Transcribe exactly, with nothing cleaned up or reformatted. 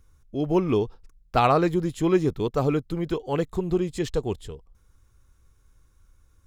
ও বলল, তাড়ালে যদি চলে যেত তাহলে তুমি তো অনেকক্ষণ ধরেই চেষ্টা করছ